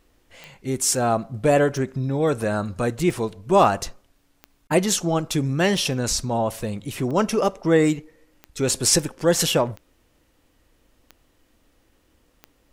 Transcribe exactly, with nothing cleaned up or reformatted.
it's um, better to ignore them by default. But I just want to mention a small thing. If you want to upgrade to a specific PrestaShop